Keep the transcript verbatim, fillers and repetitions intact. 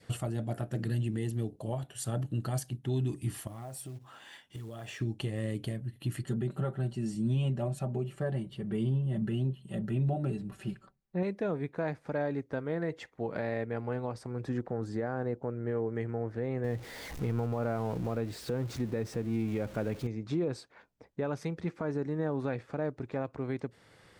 de fazer a batata grande mesmo, eu corto, sabe, com casca e tudo e faço. Eu acho que é que, é, que fica bem crocantezinha e dá um sabor diferente. É bem, é bem, é bem bom mesmo, fica. É, então, vi que a airfryer ali também, né? Tipo, é, minha mãe gosta muito de cozinhar, né? Quando meu, meu irmão vem, né? Meu irmão mora, mora distante, ele desce ali a cada quinze dias. E ela sempre faz ali, né? Os airfryer, porque ela aproveita